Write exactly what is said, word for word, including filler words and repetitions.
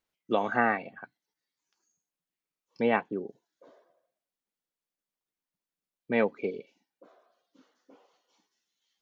ร้องไห้ครับไม่อยากอยู่ไม่โอเค